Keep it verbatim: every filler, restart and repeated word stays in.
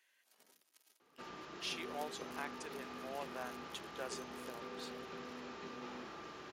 She also acted in more than two dozen films.